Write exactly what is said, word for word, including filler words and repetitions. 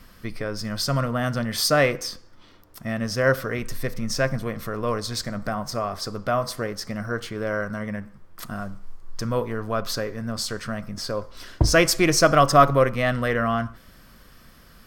because, you know, someone who lands on your site and is there for eight to fifteen seconds waiting for a load is just going to bounce off. So the bounce rate's going to hurt you there, and they're going to uh, demote your website in those search rankings. So site speed is something I'll talk about again later on.